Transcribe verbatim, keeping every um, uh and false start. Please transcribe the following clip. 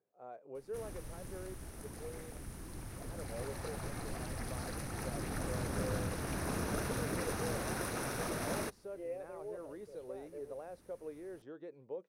Uh, was there like a time period between, I don't know, let's say all of a sudden yeah, now here recently, yeah, in the last couple of years, you're getting booked